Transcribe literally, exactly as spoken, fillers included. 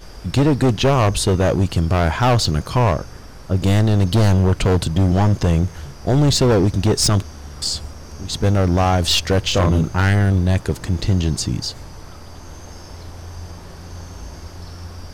Get a good job so that we can buy a house and a car. Again and again we're told to do one thing, only so that we can get something else. We spend our lives stretched on an iron neck of contingencies.